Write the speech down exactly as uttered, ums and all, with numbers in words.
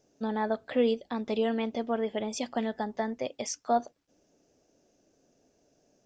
abandonado Creed anteriormente por diferencias con el cantante Scott Weiland.